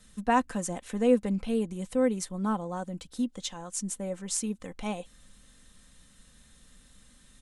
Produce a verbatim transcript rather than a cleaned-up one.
back Cosette, for they have been paid. The authorities will not allow them to keep the child since they have received their pay.